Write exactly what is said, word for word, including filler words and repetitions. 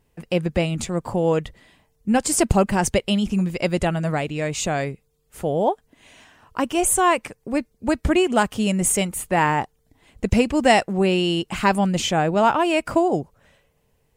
I've ever been to record not just a podcast, but anything we've ever done on the radio show for. I guess like we're, we're pretty lucky in the sense that the people that we have on the show, we're like, oh yeah, cool.